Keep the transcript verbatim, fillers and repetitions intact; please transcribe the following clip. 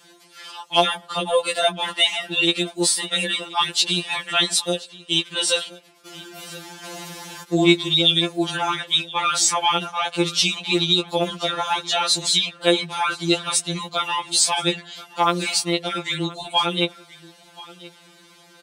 और आप खबरों की तरफ बढ़ते हैं, लेकिन उससे पहले आज की हेडलाइंस पर एक नजर। पूरी दुनिया में उठ रहा है एक बड़ा सवाल, आखिर चीन के लिए कौन कर रहा है जासूसी? कई भारतीय हस्तियों का नाम साबित। कांग्रेस नेता वेणुगोपाल ने